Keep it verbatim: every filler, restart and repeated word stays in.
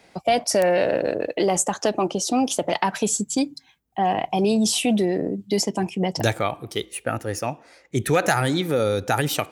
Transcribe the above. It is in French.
En fait, euh, la start-up en question, qui s'appelle Apricity, euh, elle est issue de, de cet incubateur. D'accord, ok, super intéressant. Et toi, tu arrives euh, sur